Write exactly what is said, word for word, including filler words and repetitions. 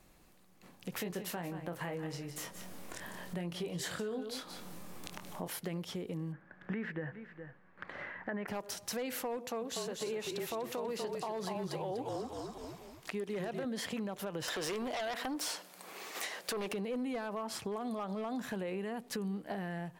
Ik vind het fijn dat hij me ziet. Denk je in schuld of denk je in liefde? En ik had twee foto's. De eerste foto is het alziend oog. Jullie hebben misschien dat wel eens gezien ergens. Toen ik in India was, lang, lang, lang geleden, toen uh,